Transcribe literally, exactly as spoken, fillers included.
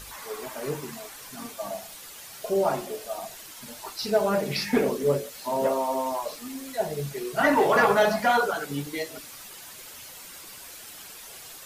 なんかよくもなんか怖いとか口が悪いみたいなのを言われて、ああ、死んじゃねえけど、でも俺同じ関西の人間